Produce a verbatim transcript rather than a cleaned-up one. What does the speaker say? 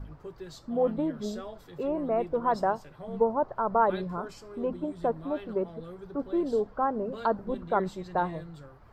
ਮੋਦੀ ਜੀ, ਇਹ ਮੈਂ ਤੁਹਾਡਾ ਬਹੁਤ ਆਭਾਰੀ ਹਾਂ, ਲੇਕਿਨ ਸੱਚਮੁੱਚ ਵਿੱਚ ਤੁਸੀਂ ਲੋਕਾਂ ਨੇ ਅਦਭੁਤ ਕੰਮ ਕੀਤਾ ਹੈ।